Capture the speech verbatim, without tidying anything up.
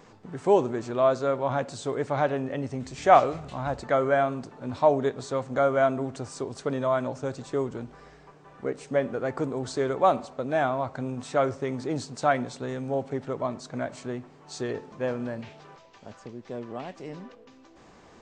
Before the visualiser, I had to sort of, if I had anything to show, I had to go around and hold it myself and go around all to sort of twenty-nine or thirty children, which meant that they couldn't all see it at once. But now I can show things instantaneously and more people at once can actually see it there and then. Right, so we go right in.